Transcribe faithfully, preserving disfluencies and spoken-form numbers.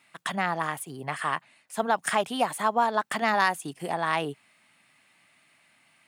ลัคนาราศีนะคะสำหรับใครที่อยากทราบว่าลัคนาราศีคืออะไร